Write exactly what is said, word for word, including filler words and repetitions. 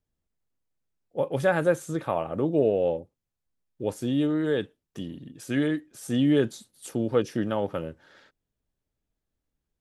我我现在还在思考啦，如果我十一月底、十月、十一月初会去，那我可能